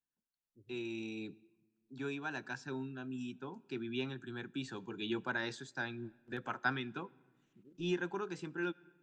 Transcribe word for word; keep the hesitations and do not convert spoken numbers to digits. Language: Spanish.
eh, yo iba a la casa de un amiguito que vivía en el primer piso, porque yo para eso estaba en un departamento, y recuerdo que siempre lo